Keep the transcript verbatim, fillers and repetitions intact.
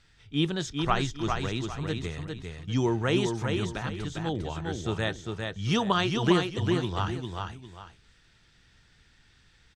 Even as Christ was raised from the dead, you were raised from your baptismal water so that you might live a new life.